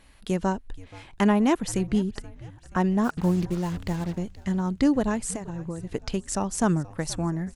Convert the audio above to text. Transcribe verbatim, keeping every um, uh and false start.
give up, and I never say beat. I'm not going to be laughed out of it, and I'll do what I said I would if it takes all summer, Chris Warner.